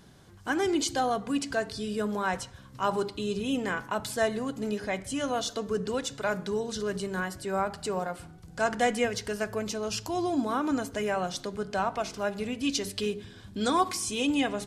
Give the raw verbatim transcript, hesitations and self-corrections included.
Она мечтала быть как ее мать, а вот Ирина абсолютно не хотела, чтобы дочь продолжила династию актеров. Когда девочка закончила школу, мама настояла, чтобы та пошла в юридический, но Ксения воспринимала